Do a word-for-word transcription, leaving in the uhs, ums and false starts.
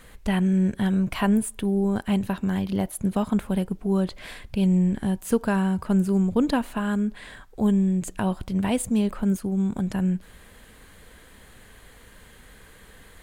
dann ähm, kannst du einfach mal die letzten Wochen vor der Geburt den äh, Zuckerkonsum runterfahren und auch den Weißmehlkonsum und dann